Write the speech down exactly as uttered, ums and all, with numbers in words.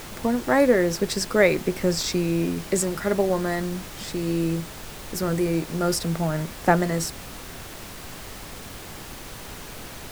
Important writers, which is great because she is an incredible woman. She is one of the most important feminist